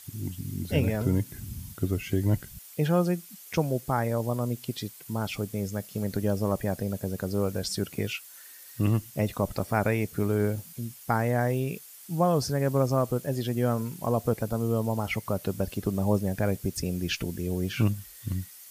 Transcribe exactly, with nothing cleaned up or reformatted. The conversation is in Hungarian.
zének tűnik közösségnek. És az egy csomó pálya van, ami kicsit máshogy néznek ki, mint ugye az alapjátéknak ezek a zöldes, szürkés, uh-huh. egy kaptafára épülő pályái. Valószínűleg ebből az alapötlet, ez is egy olyan alapötlet, amiből ma már sokkal többet ki tudna hozni, akár egy pici indie stúdió is. Uh-huh.